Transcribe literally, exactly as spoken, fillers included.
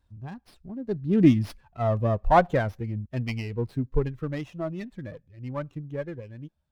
That's one of the beauties of uh, podcasting and, and being able to put information on the internet. Anyone can get it at any